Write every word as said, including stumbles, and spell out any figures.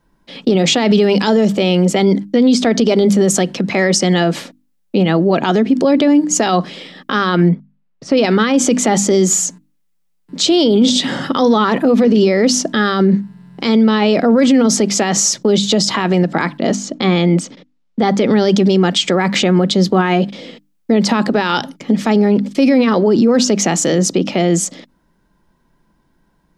You know, should I be doing other things? And then you start to get into this like comparison of, you know, what other people are doing. So, um, so yeah, my successes changed a lot over the years. Um, and my original success was just having the practice, and that didn't really give me much direction, which is why we're going to talk about kind of figuring, figuring out what your success is, because